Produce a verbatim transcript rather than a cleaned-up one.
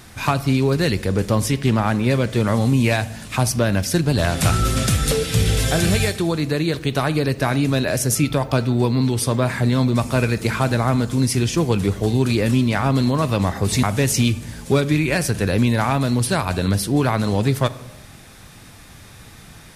حاثي وذلك بالتنسيق مع النيابة العمومية حسب نفس البلاغ. الهيئة والإدارية القطاعية للتعليم الأساسي تعقد منذ صباح اليوم بمقر الاتحاد العام التونسي للشغل بحضور أمين عام المنظمة حسين عباسي وبرئاسة الأمين العام المساعد المسؤول عن الوظيفة